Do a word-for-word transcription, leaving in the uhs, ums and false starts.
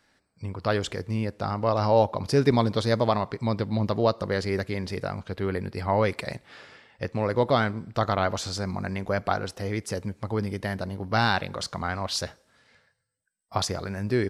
niin kuin tajuskin, että niin, että tämähän voi olla ihan ok, mutta silti mä olin tosi epävarma monta, monta vuotta vielä siitäkin, siitä onko se tyyli nyt ihan oikein. Että mulla oli koko ajan takaraivossa semmoinen niin kuin epäilys, että hei vitsi, että nyt mä kuitenkin teen tämän niin kuin väärin, koska mä en ole se asiallinen tyyppi.